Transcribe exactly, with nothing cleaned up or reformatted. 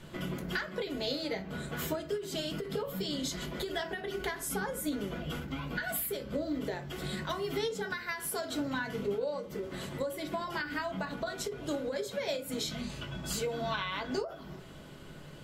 A primeira foi do jeito que eu fiz, que dá pra brincar sozinho. A segunda, ao invés de amarrar só de um lado e do outro, vocês vão amarrar o barbante duas vezes. De um lado